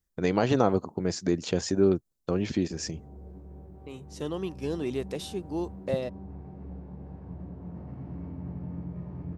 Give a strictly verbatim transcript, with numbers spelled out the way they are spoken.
Eu nem imaginava que o começo dele tinha sido tão difícil assim. Sim, se eu não me engano, ele até chegou. É,